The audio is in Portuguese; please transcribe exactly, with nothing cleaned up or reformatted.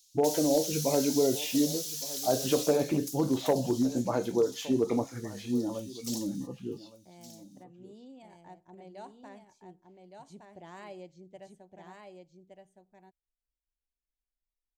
bota no alto de Barra de Guaratiba, aí tu já pega aquele pôr do sol bonito em Barra de Guaratiba, toma uma cervejinha lá em cima, é maravilhoso. É, pra mim, a, a melhor parte a, a melhor de praia, de interação, de praia, de interação com a